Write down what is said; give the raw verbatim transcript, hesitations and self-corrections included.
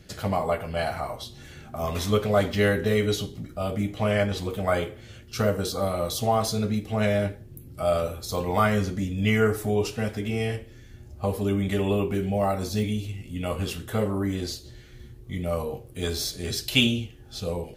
to come out like a madhouse. Um, it's looking like Jared Davis will uh, be playing. It's looking like Travis uh, Swanson to be playing. Uh, so the Lions will be near full strength again. Hopefully we can get a little bit more out of Ziggy. You know, his recovery is, you know, is is key. So